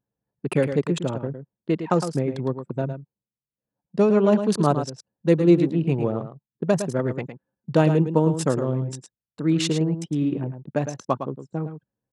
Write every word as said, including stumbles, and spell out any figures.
The caretaker's daughter did housemaid's work for them. Though their life was modest, they believed in eating well, the best of everything. Diamond bone sirloins, three shilling tea, and the best buckled stout.